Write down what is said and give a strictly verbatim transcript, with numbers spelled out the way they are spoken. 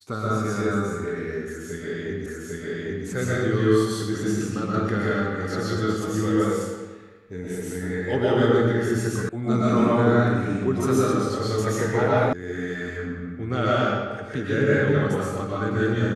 circunstancias, de, de, de, de escenarios, crisis climática, relaciones pasivas. Este, obviamente existe una droga que impulsa a las personas a quemar, eh, una epidemia o una pandemia